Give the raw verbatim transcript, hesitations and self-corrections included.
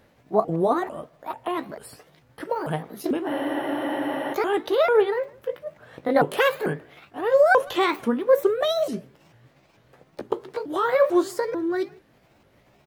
What? What? Atlas. Come on, Atlas. I Catherine. No, no, Catherine. And I love Catherine. It was amazing. But why all of a sudden, like,